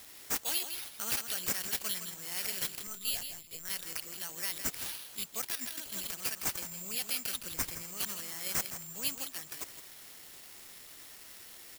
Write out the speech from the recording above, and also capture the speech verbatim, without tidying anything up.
Hoy vamos a actualizarlos con las novedades de los últimos días en el tema de riesgos laborales y por tanto los invitamos a que estén muy atentos, pues les tenemos novedades muy importantes.